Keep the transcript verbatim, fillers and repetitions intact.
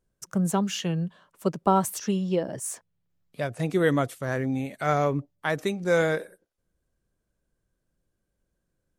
consumption for the past three years? Yeah, thank you very much for having me. Um, I think the